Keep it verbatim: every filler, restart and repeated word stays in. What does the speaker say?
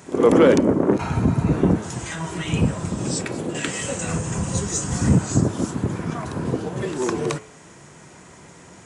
Dobrze.